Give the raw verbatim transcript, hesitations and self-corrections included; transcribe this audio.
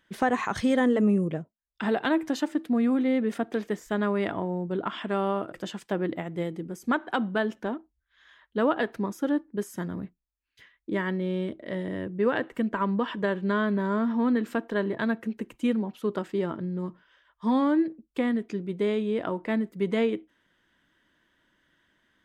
الفرح أخيراً لميولة. هلأ أنا اكتشفت ميولي بفترة الثانوي أو بالأحرى اكتشفتها بالإعدادي، بس ما تقبلتها لوقت ما صرت بالثانوي. يعني بوقت كنت عم بحضر نانا، هون الفترة اللي أنا كنت كتير مبسوطة فيها، إنه هون كانت البداية أو كانت بداية